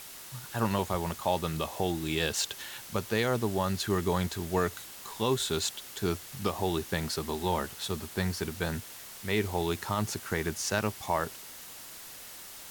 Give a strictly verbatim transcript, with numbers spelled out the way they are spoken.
I don't know if I want to call them the holiest, but they are the ones who are going to work closest to the holy things of the Lord. So the things that have been made holy, consecrated, set apart,